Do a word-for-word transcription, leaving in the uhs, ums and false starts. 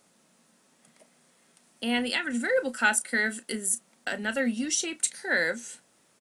And the average variable cost curve is another U-shaped curve